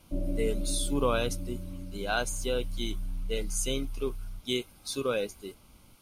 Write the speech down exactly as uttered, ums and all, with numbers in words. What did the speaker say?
del suroeste de Asia que del centro y suroeste.